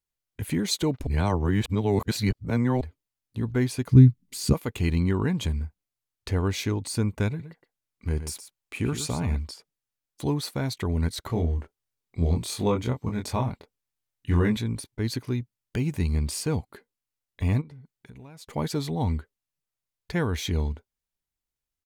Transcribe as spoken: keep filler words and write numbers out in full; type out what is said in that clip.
If you're still then you're basically suffocating your engine. TerraShield Synthetic, it's pure science. Flows faster when it's cold, won't sludge up when it's hot. Your engine's basically bathing in silk, and it lasts twice as long. TerraShield.